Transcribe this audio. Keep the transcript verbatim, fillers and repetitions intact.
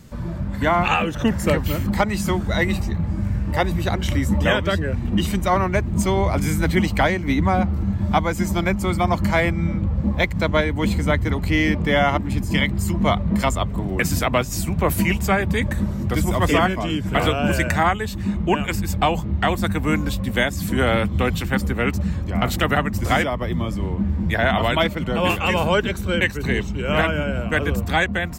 Ja, ah, ist gut gesagt, ne? Kann ich so eigentlich, kann ich mich anschließen, glaube ja, danke. ich. Ich finde es auch noch nicht so, also es ist natürlich geil, wie immer, aber es ist noch nicht so, es war noch kein Act dabei, wo ich gesagt hätte, okay, der hat mich jetzt direkt super krass abgeholt. Es ist aber super vielseitig, das, das muss man sagen, also ja, musikalisch ja. und ja. es ist auch außergewöhnlich divers für deutsche Festivals. Ja. Also ich glaube, wir haben jetzt das drei... Das ist ja aber immer so. Ja, ja aber, aber, aber heute extrem. extrem. Ja, wir, ja, ja. wir hatten also. jetzt drei Bands